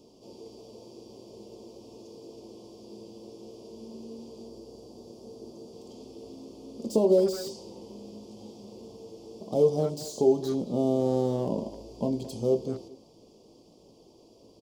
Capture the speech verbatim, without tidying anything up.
That's all, guys. I will have this code uh, on GitHub.